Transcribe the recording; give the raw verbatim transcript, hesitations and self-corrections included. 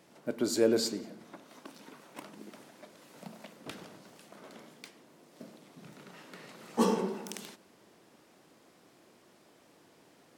That was zealously.